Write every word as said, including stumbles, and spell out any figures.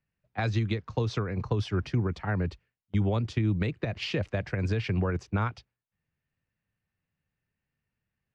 as you get closer and closer to retirement, you want to make that shift, that transition where it's not